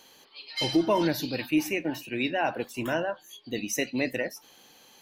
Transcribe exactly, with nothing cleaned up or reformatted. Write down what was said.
Ocupa una superfície construïda aproximada de disset metres.